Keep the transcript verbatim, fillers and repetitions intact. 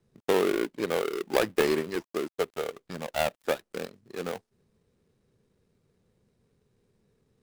So, you know, like dating, it's, it's such a, you know, abstract thing, you know.